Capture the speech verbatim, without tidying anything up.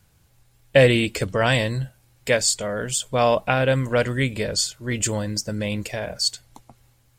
Eddie Cibrian guest stars, while Adam Rodriguez rejoins the main cast.